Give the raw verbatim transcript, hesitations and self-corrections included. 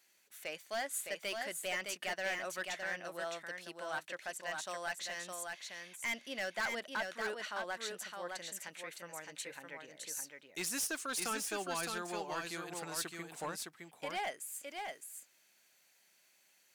faithless, faithless that they could band they together could band and overturn the will of the people after presidential elections. elections. And, you know, that and, would you know, uproot that would how elections have worked in this country for more than two hundred years. Is this the first time Phil Weiser will argue in front of the Supreme Court? It is. It is.